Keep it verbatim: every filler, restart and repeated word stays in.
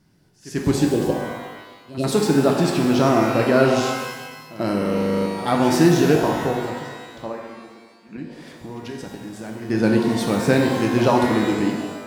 c'est possible de le faire. Bien sûr que c'est des artistes qui ont déjà un bagage euh, avancé, je dirais, par rapport aux artistes qui travaillent. Lui, O J, ça fait des années, des années qu'il est sur la scène et qu'il est déjà entre les deux pays.